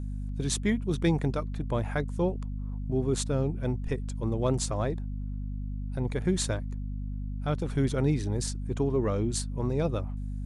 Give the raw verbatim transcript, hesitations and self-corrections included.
The dispute was being conducted by Hagthorpe, Wolverstone and Pitt on the one side, and Cahusac, out of whose uneasiness it all arose, on the other.